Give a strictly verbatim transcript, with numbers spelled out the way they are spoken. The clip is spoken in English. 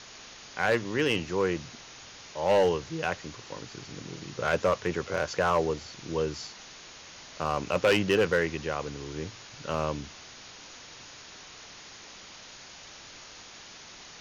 I really enjoyed all of the acting performances in the movie, but I thought Pedro Pascal was was um, I thought he did a very good job in the movie. Um,